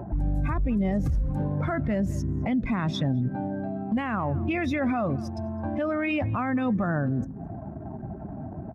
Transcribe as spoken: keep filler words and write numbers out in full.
happiness, purpose, and passion. Now, here's your host, Hillary Arno Burns.